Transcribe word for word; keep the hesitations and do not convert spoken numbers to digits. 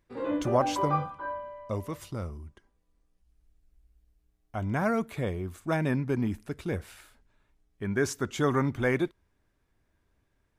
to watch them overflowed. A narrow cave ran in beneath the cliff. In this the children played at